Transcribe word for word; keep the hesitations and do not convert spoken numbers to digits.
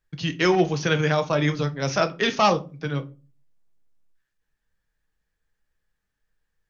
O que eu ou você na vida real faríamos algo engraçado, ele fala, entendeu?